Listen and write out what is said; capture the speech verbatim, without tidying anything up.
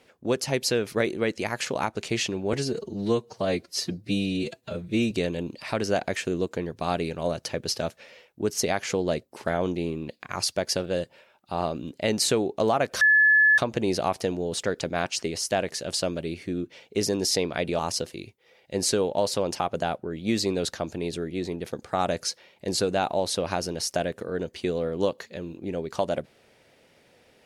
what types of, right, right, the actual application, what does it look like to be a vegan, and how does that actually look on your body and all that type of stuff? What's the actual like grounding aspects of it? Um, and so a lot of co- companies often will start to match the aesthetics of somebody who is in the same ideosophy. And so also on top of that, we're using those companies, we're using different products. And so that also has an aesthetic or an appeal or a look. And, you know, we call that a